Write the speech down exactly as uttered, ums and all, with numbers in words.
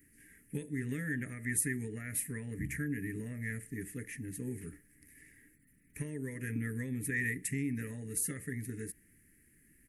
What we learned, obviously, will last for all of eternity, long after the affliction is over. Paul wrote in Romans eight eighteen that all the sufferings of this